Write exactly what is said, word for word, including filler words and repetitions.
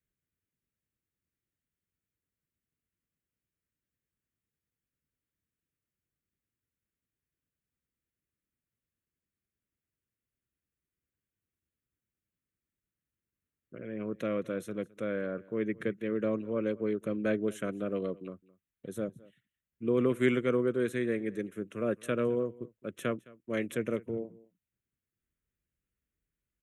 नहीं होता है होता है, ऐसा लगता है यार, कोई दिक्कत नहीं, अभी डाउनफॉल है, कोई कम बैक बहुत शानदार होगा अपना। ऐसा लो लो फील करोगे तो ऐसे ही जाएंगे दिन, फिर थोड़ा अच्छा रहो, अच्छा माइंडसेट रखो।